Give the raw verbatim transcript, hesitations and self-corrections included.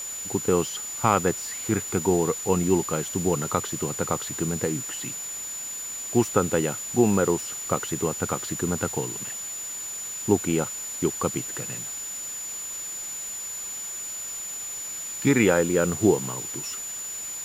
Kuteos Havets Kierkegaard on julkaistu vuonna kaksituhattakaksikymmentäyksi. Kustantaja Gummerus kaksituhattakaksikymmentäkolme. Lukija Jukka Pitkänen. Kirjailijan huomautus.